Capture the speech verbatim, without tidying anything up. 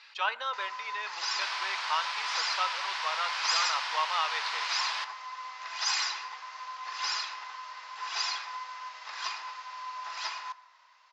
China બેન્ડીને મુખ્યત્વે ખાનગી સંસાધનો દ્વારા ધિરાણ આપવામાં આવે છે.